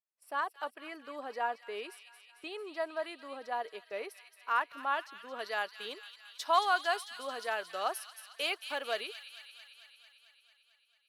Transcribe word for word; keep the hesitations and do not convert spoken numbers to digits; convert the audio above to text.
सात अप्रैल दू हजार तेईस, तीन जनवरी दू हजार एकैस, आठ मार्च दू हजार तीन, छओ अगस्त दू हजार दस, एक फरवरी